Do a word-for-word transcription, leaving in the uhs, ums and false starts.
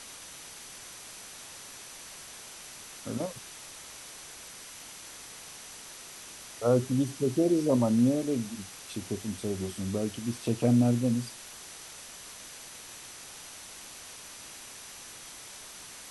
Öyle mi? Belki biz çekeriz ama niye öyle bir şey kötümser ediyorsun? Belki biz çekenlerdeniz.